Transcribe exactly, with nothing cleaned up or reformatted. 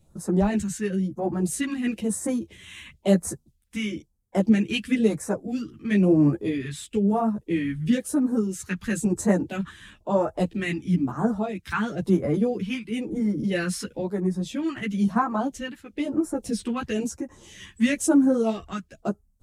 som jeg er interesseret i, hvor man simpelthen kan se, at, det, at man ikke vil lægge sig ud med nogle øh, store øh, virksomhedsrepræsentanter, og at man i meget høj grad, og det er jo helt ind i, i jeres organisation, at I har meget tætte forbindelser til store danske virksomheder, og, og